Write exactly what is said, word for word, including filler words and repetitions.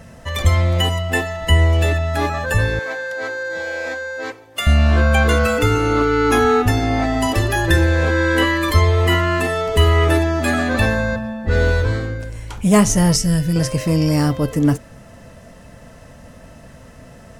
Γεια σας φίλες και φίλοι από την